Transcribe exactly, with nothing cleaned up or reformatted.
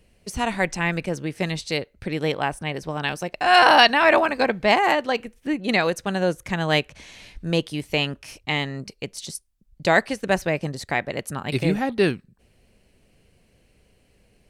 Just had a hard time because we finished it pretty late last night as well. And I was like, oh, now I don't want to go to bed. Like, it's the, you know, it's one of those kind of like make you think. And it's just dark is the best way I can describe it. It's not like if you had to